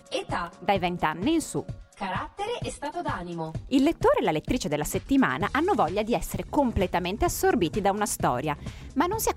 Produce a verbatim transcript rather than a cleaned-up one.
Età. Dai venti anni in su. Carattere e stato d'animo. Il lettore e la lettrice della settimana hanno voglia di essere completamente assorbiti da una storia, ma non si accorgono